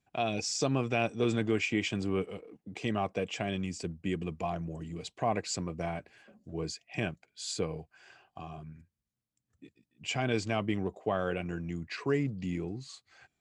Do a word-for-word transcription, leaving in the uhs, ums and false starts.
Uh, some of that, those negotiations w- came out that China needs to be able to buy more U S products. Some of that was hemp. So um, China is now being required under new trade deals